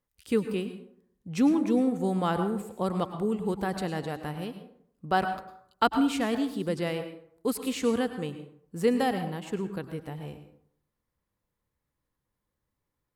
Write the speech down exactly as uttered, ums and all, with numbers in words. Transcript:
کیونکہ جوں جوں وہ معروف اور مقبول ہوتا چلا جاتا ہے برق اپنی شاعری کی بجائے اس کی شہرت میں زندہ رہنا شروع کر دیتا ہے۔